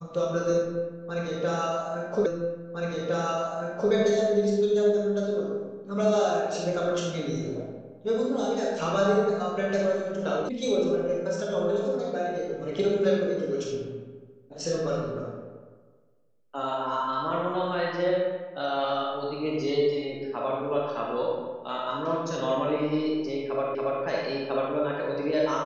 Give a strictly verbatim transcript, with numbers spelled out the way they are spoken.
তো আপনাদের মানে কি একটা খুব মানে কি একটা খুব একটা জিনিস তৈরি হবে আমরা তো আমরা সেটা কাপড় শুকিয়ে দিয়ে দেবো। এবার বন্ধুরা আমি না খাবারের প্ল্যানটা করার জন্য একটু ডাউট, কি বলছো মানে ব্রেকফাস্টটা অর্ডার করবো না বাইরে খেতে, মানে কিরকম প্ল্যান করবে কি বলছো সেরকম ভালো করবো। আহ, আ- আমার মনে হয় যে আহ, ওদিকে যে যে খাবারগুলো খাবো, আহ, আমরা হচ্ছে নর্মালি যে খাবার খাবার খাই এই খাবারগুলো না খাই ওদিকে